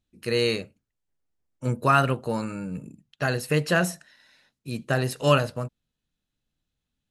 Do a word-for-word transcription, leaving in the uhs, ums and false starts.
cree un cuadro con tales fechas y tales horas.